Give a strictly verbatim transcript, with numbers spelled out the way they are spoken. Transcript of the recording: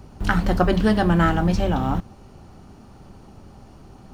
อ่ะแต่ก็เป็นเพื่อนกันมานานแล้วไม่ใช่หรอ